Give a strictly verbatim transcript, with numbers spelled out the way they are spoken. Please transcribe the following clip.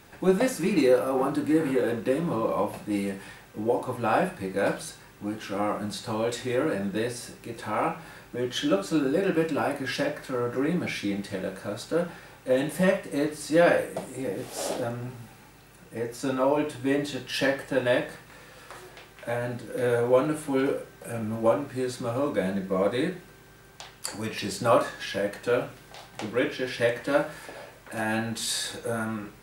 With this video I want to give you a demo of the Walk of Life pickups which are installed here in this guitar, which looks a little bit like a Schecter Dream Machine Telecaster. In fact, it's yeah, it's um, it's an old vintage Schecter neck and a wonderful um, one-piece mahogany body, which is not Schecter. The bridge is Schecter, and um,